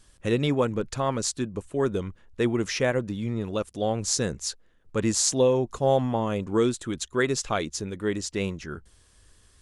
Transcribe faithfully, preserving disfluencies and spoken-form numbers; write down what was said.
Had anyone but Thomas stood before them, they would have shattered the Union left long since. But his slow, calm mind rose to its greatest heights in the greatest danger.